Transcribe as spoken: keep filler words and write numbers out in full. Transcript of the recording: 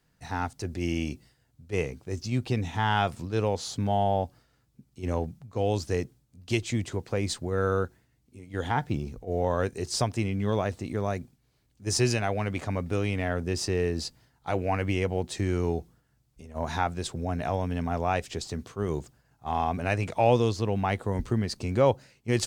have to be big, that you can have little small, you know, goals that get you to a place where you're happy, or it's something in your life that you're like, this isn't, I want to become a billionaire. This is, I want to be able to, you know, have this one element in my life just improve. Um, and I think all those little micro improvements can go, you know, it's